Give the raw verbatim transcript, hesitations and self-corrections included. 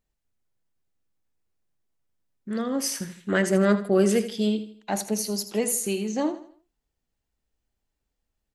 Nossa, mas é uma coisa que as pessoas precisam.